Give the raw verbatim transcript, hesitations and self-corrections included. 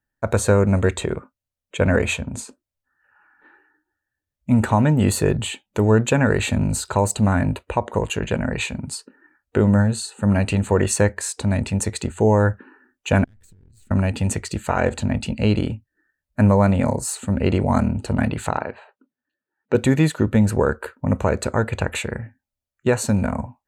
Episode number two, Generations. In common usage, the word generations calls to mind pop culture generations. Boomers from nineteen forty-six to nineteen sixty-four, Gen Xers from nineteen sixty-five to nineteen eighty, and millennials from eighty-one to ninety-five. But do these groupings work when applied to architecture? Yes and no.